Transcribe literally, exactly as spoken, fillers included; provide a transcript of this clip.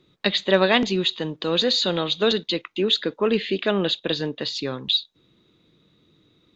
Extravagants i ostentoses són els dos adjectius que qualifiquen les presentacions.